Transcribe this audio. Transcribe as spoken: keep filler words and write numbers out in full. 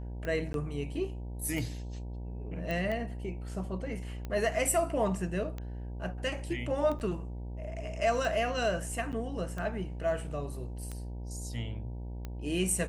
pra ele dormir aqui? Sim. É, porque só falta isso. Mas esse é o ponto, entendeu? Até que Sim. ponto ela, ela se anula, sabe? Pra ajudar os outros. Sim. Esse é